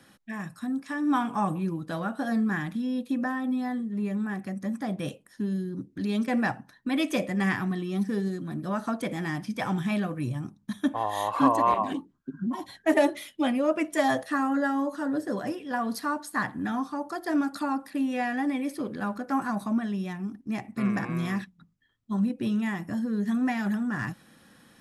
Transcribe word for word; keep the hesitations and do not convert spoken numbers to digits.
ค่ะค่อนข้างมองออกอยู่แต่ว่าเผอิญหมาที่ที่บ้านเนี่ยเลี้ยงมากันตั้งแต่เด็กคือเลี้ยงกันแบบไม่ได้เจตนาเอามาเลี้ยงคือเหมือนกับว่าเขาเจตนาที่จะเอามาให้เราเลี้ยง อ๋อ เข้าใจไหมเออเหมือนกับว่าไปเจอเขาแล้วเขารู้สึกว่าเอ้ยเราชอบสัตว์เนาะเขาก็จะมาคลอเคลียร์แล้วในที่สุดเราก็ต้องเอาเขามาเลี้ยงเนี่ยอืเป็นแบบเนี้ยค่ะมของพี่ปิงอ่ะก็คือทั้งแมวทั้งหมา